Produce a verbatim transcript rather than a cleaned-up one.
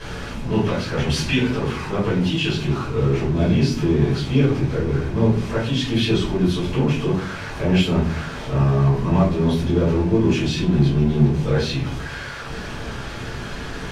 ну, так скажем, спектров, да, политических, э, журналисты, эксперты и так далее. Но практически все сходятся в том, что, конечно, э, на март девяносто девятого года очень сильно изменил Россию.